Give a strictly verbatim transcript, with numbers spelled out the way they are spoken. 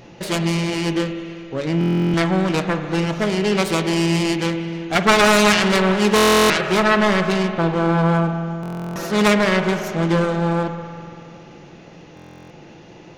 شهيد وإنه لحب الخير لشديد أفلا يعلم إذا أثر ما في القبور يحصل ما في الصدور